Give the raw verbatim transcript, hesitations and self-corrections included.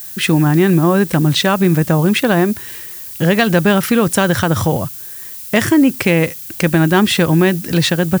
שהוא מעניין מאוד את המלש"בים ואת ההורים שלהם, רגע לדבר אפילו צעד אחד אחורה. איך אני כ, כבן אדם שעומד לשרת